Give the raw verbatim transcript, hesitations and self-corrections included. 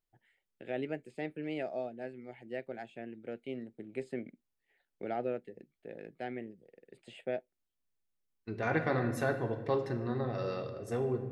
غالبا تسعين في المية اه لازم الواحد ياكل عشان البروتين اللي في الجسم والعضلة ت- ت- تعمل استشفاء. انت عارف انا من ساعه ما بطلت ان انا ازود